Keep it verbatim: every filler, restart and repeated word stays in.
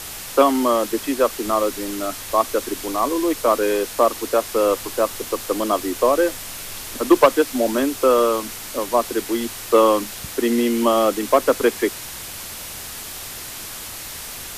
Așteptăm decizia finală din partea tribunalului, care s-ar putea să sosească săptămâna viitoare. După acest moment va trebui să primim din partea prefectului